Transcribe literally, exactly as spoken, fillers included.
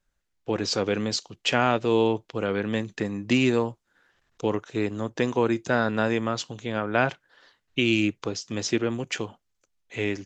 por eso haberme escuchado, por haberme entendido, porque no tengo ahorita a nadie más con quien hablar y pues me sirve mucho el